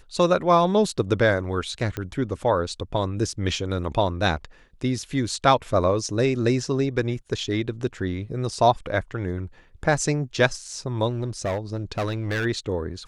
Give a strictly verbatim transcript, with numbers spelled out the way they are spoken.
so that while most of the band were scattered through the forest upon this mission and upon that, these few stout fellows lay lazily beneath the shade of the tree in the soft afternoon, passing jests among themselves and telling merry stories,